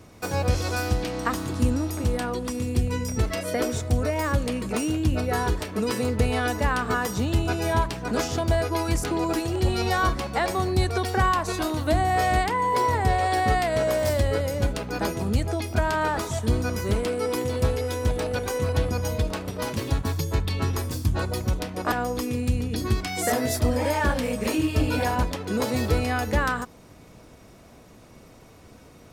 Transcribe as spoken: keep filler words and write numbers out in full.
Aqui no Piauí, céu escuro é alegria, nuvem bem agarradinha, no chamego escurinha, é bonito pra chover, tá bonito pra chover. Piauí, céu escuro é alegria, nuvem bem agarradinha.